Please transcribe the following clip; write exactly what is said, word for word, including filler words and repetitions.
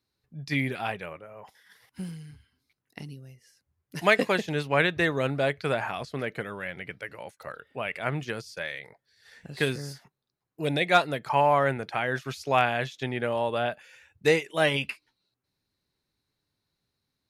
Dude, I don't know. Anyways. My question is, why did they run back to the house when they could have ran to get the golf cart? Like, I'm just saying. Because when they got in the car and the tires were slashed and, you know, all that, they, like,